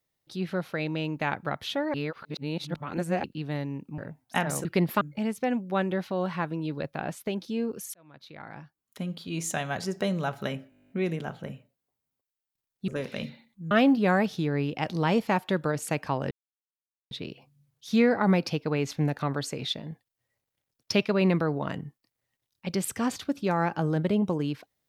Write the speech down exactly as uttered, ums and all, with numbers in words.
you for framing that rupture even more. Absolutely. So you can find, it has been wonderful having you with us. Thank you so much, Yara. Thank you so much. It's been lovely. Really lovely. Absolutely. Find Yara Heery at Life After Birth Psychology. Here are my takeaways from the conversation. Takeaway number one. I discussed with Yara a limiting belief